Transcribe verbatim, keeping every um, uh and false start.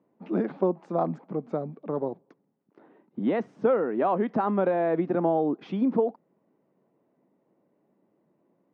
Von zwanzig Prozent Rabatt. Yes, Sir. Ja, heute haben wir äh, wieder einmal Schienenvogel.